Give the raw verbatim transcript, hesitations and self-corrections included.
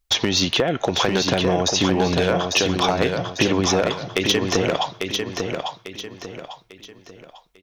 musicales comprennent notamment Stevie Wonder, John Prine, Bill Withers et James Taylor.